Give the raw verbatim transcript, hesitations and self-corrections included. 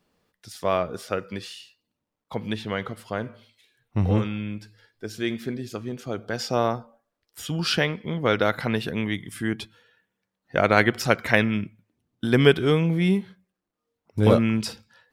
Das war, ist halt nicht, kommt nicht in meinen Kopf rein. Mhm. Und deswegen finde ich es auf jeden Fall besser zuschenken, weil da kann ich irgendwie gefühlt, ja, da gibt es halt kein Limit irgendwie. Ja. Und